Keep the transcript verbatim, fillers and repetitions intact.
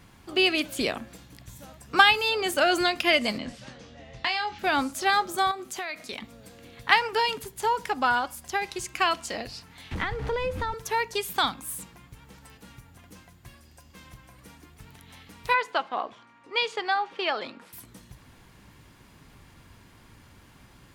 Be with you. My name is Öznur Karadeniz. I am from Trabzon, Turkey. I'm going to talk about Turkish culture and play some Turkish songs. First of all, national feelings.